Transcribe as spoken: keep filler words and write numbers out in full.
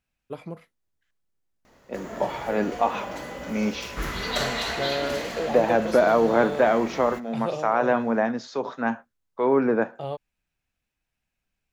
الأحمر. البحر الأحمر. ماشي. انت عندك دهب بقى اصلا وغردقة اه وشرم ومرسى اه علم والعين السخنة، كل ده. اه